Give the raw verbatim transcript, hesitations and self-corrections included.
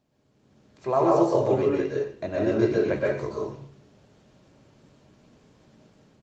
Flowers operated an elevated spectacle.